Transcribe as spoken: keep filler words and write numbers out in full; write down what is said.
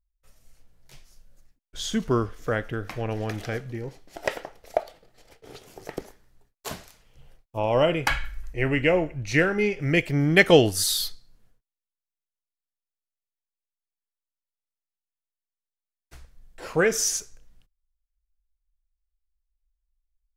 super fractor one oh one type deal. Alrighty, here we go. Jeremy McNichols. Chris